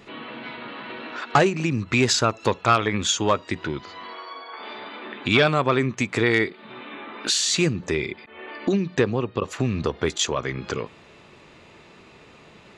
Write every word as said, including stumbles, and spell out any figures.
Hay limpieza total en su actitud. Y Ana Valenti cree, siente un temor profundo pecho adentro.